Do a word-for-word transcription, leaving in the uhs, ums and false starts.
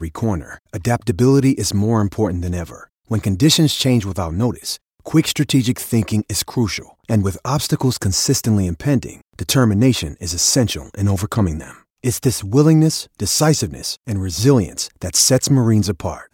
every corner, adaptability is more important than ever. When conditions change without notice, quick strategic thinking is crucial. And with obstacles consistently impending, determination is essential in overcoming them. It's this willingness, decisiveness, and resilience that sets Marines apart.